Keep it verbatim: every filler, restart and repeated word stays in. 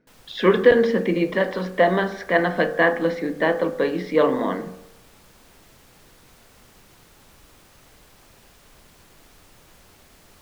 Surten satiritzats els temes que han afectat la ciutat, el país i el món.